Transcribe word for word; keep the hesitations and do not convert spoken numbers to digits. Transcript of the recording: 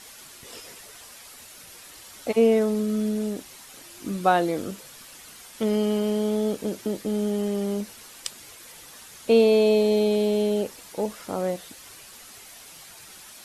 Em, vale. Mm, mm, mm, mm. Eh, uf, a ver.